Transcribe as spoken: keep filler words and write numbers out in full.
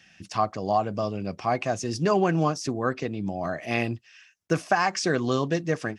we've talked a lot about in the podcast, is no one wants to work anymore. And the facts are a little bit different.